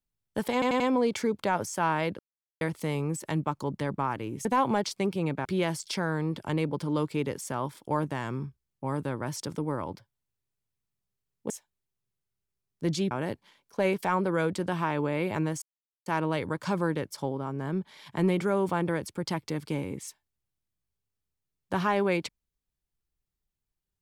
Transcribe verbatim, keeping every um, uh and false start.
The family trooped outside their things and buckled their bodies. Without much thinking about it, P S churned, unable to locate itself, or them, or the rest of the world. The Jeep out it, Clay found the road to the highway, and the satellite recovered its hold on them, and they drove under its protective gaze. The highway